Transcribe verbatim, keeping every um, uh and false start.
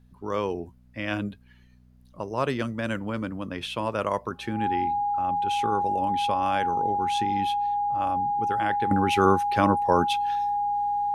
grow. And a lot of young men and women, when they saw that opportunity um, to serve alongside or overseas um, with their active and reserve counterparts,